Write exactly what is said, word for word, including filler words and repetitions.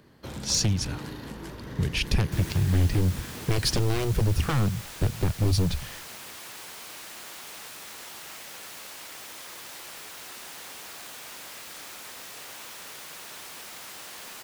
Caesar, which technically made him next in line for the throne, but that wasn't